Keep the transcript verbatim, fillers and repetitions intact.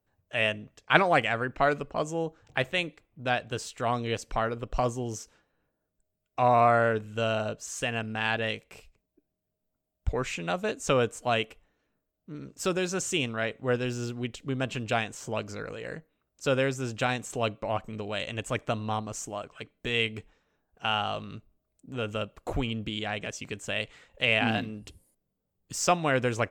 And I don't like every part of the puzzle. I think that the strongest part of the puzzles are the cinematic portion of it. So it's like, so there's a scene, right, where there's this, we we mentioned giant slugs earlier. So there's this giant slug blocking the way, and it's like the mama slug, like big, um, the the queen bee, I guess you could say. And mm. somewhere there's like